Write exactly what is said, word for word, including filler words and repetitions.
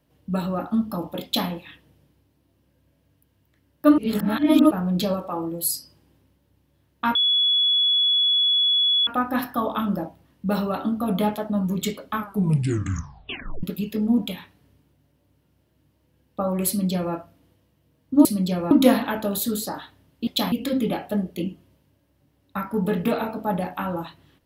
bahwa engkau percaya. Kemudian menjawab Paulus, apakah kau anggap bahwa engkau dapat membujuk aku menjadi begitu mudah? Paulus menjawab, menjawab, mudah atau susah, itu tidak penting. Aku berdoa kepada Allah